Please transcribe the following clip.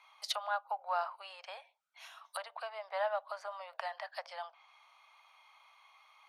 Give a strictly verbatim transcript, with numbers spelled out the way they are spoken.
eky'omwaka ogwahwire orikwebembera abakozi omu Uganda akagira ngu